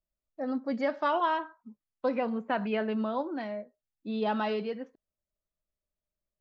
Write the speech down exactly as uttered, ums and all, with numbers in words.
Eu não podia falar, porque eu não sabia alemão, né? E a maioria das